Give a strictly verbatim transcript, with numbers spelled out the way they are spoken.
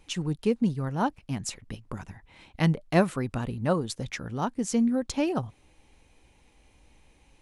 "You would give me your luck," answered Big Brother, "and everybody knows that your luck is in your tail."